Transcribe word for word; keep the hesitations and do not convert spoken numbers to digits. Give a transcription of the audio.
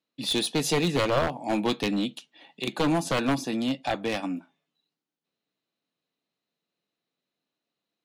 Il se spécialise alors en botanique et commence à l'enseigner à Berne.